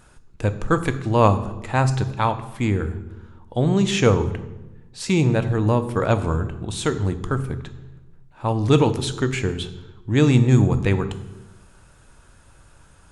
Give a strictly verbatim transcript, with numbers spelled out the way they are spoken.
that perfect love casteth out fear only showed, seeing that her love for Everard was certainly perfect, how little the Scriptures really knew what they were